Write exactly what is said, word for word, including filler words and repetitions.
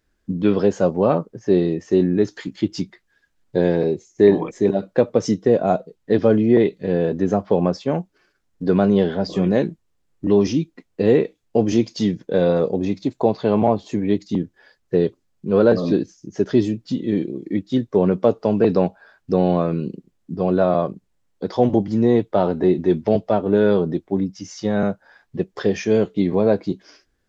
devrait savoir, c'est, c'est l'esprit critique. Euh, c'est, Ouais, c'est la capacité à évaluer euh, des informations de manière ouais, rationnelle, logique et objective. Euh, objective contrairement à subjective. C'est, voilà, ouais, c'est c'est très uti- euh, utile pour ne pas tomber dans, dans, euh, dans la, être embobiné par des, des bons parleurs, des politiciens, des prêcheurs qui, voilà, qui,